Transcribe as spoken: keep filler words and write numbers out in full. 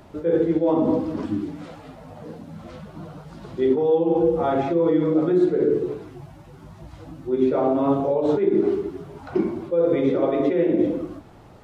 fifty-one. Behold, I show you a mystery. We shall not all sleep, but we shall be changed.